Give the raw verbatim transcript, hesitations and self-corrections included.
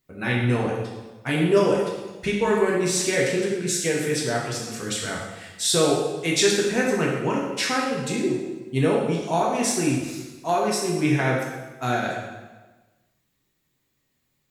And I know it. I know it. People are going to be scared. Teams are going to be scared to face Raptors in the first round. So it just depends on like what I'm trying to do. You know, we obviously, obviously we have uh,